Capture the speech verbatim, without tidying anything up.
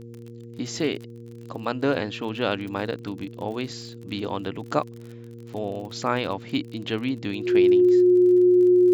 He said commander and soldiers are reminded to be always be on the lookout for signs of heat injury during trainings.